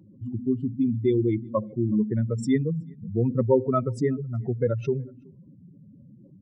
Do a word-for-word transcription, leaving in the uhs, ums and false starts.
o curso tem de o para o que não está haciendo, bom trabalho que não está haciendo na cooperação.